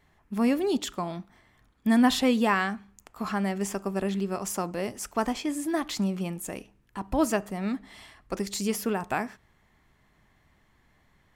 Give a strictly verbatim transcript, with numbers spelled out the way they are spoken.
wojowniczką. Na nasze ja, kochane wysoko wrażliwe osoby, składa się znacznie więcej. A poza tym, po tych trzydziestu latach,